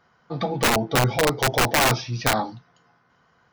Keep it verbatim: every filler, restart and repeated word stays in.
關東道對開嗰個巴士站